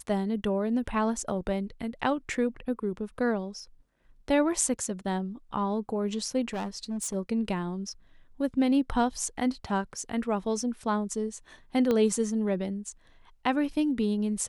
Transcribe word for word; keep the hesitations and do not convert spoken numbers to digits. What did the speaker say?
Then a door in the palace opened, and out trooped a group of girls. There were six of them, all gorgeously dressed in silken gowns, with many puffs and tucks and ruffles and flounces and laces and ribbons, everything being in